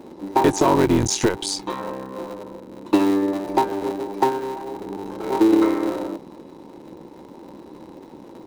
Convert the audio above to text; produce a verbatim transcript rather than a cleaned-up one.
It's already in strips.